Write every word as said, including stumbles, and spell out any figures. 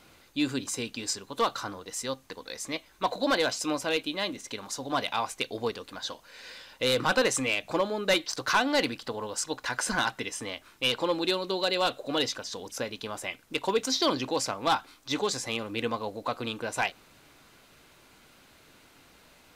いうふうに請求することは可能ですよってことですね。まあ、ここまでは質問されていないんですけども、そこまで合わせて覚えておきましょう。えー、またですね、この問題、ちょっと考えるべきところがすごくたくさんあってですね、えー、この無料の動画ではここまでしかちょっとお伝えできません。で、個別指導の受講者さんは、受講者専用のメルマガをご確認ください。